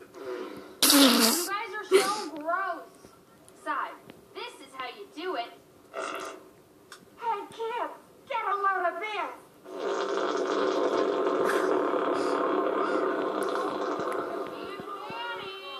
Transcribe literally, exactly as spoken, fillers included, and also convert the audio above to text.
You guys are so gross. Side, this is how you do it. Hey kids, get a load of this.